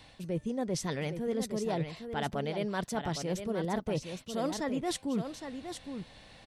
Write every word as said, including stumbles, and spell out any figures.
vecino de San Lorenzo del Escorial para poner en marcha paseos por el arte. Son salidas cool.